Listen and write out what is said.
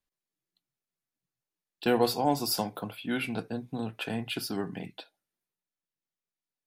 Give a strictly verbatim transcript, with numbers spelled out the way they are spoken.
There was also some confusion that internal changes were made.